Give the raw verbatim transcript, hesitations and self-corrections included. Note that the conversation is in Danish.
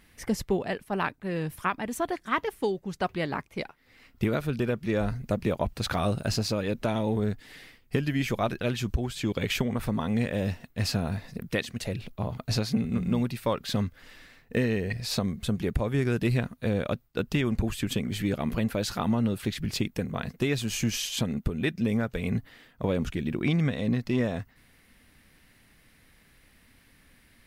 skal spå alt for langt øh, frem. Er det så det rette fokus, der bliver lagt her? Det er i hvert fald det, der bliver, der bliver råbt og skreget. Altså, så, ja, der er jo øh, heldigvis jo ret, relativt positive reaktioner fra mange af altså, Dansk Metal, og altså, sådan, nogle af de folk, som, øh, som, som bliver påvirket af det her. Øh, og, og det er jo en positiv ting, hvis vi rammer, rent faktisk rammer noget fleksibilitet den vej. Det, jeg synes, synes sådan på en lidt længere bane, og hvor jeg måske er lidt uenig med Anne, det er,